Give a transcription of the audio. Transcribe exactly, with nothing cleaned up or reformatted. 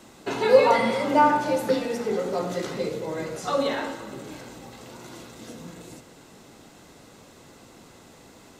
Well, in that case, the newspaper club did pay for it. Oh, yeah.